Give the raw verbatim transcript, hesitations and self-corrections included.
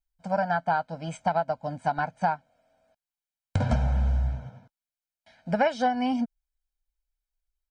Otvorená táto výstava do konca marca. Dve ženy